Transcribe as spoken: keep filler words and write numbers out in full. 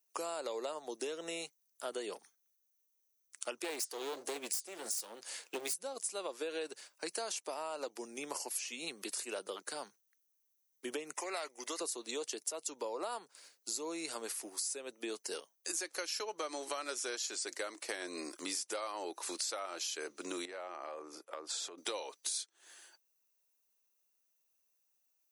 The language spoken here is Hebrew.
לעולם המודרני עד היום. על פי ההיסטוריון דיוויד סטיבנסון, למסדר צלב הוורד הייתה השפעה על הבונים החופשיים בתחילת דרכם. מבין כל האגודות הסודיות שצצו בעולם, זוהי המפורסמת ביותר. זה קשור במובן הזה שזה גם כן מסדר או קבוצה שבנויה על, על סודות.